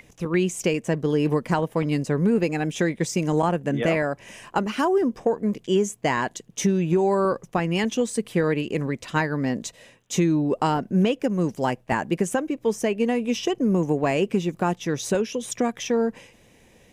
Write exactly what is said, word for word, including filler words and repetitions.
three states, I believe, where Californians are moving, and I'm sure you're seeing a lot of them yeah. there. Um, how important is that to your financial security in retirement to uh, make a move like that? Because some people say, you know, you shouldn't move away because you've got your social structure.